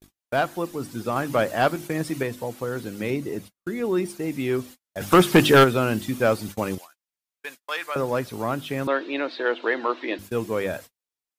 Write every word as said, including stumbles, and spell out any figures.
Bat Flip was designed by avid fantasy baseball players and made its pre-release debut at First Pitch Arizona in two thousand twenty-one. It's been played by the likes of Ron Chandler, Eno Saris, Ray Murphy, and Phil Goyette.